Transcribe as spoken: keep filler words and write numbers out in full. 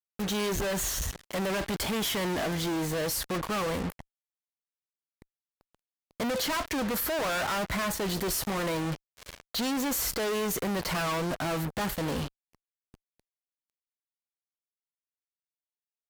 Jesus and the reputation of Jesus were growing. In the chapter before our passage this morning, Jesus stays in the town of Bethany.